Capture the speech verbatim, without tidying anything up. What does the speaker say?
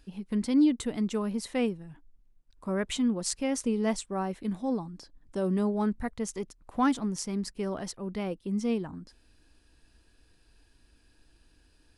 he continued to enjoy his favour. Corruption was scarcely less rife in Holland, though no one practiced it quite on the same scale as Odijk in Zeeland.